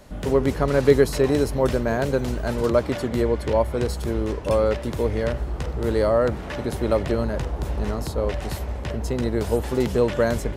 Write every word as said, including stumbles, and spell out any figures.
We're becoming a bigger city, there's more demand, and, and we're lucky to be able to offer this to uh, people here. We really are, because we love doing it, you know, so just continue to hopefully build brands that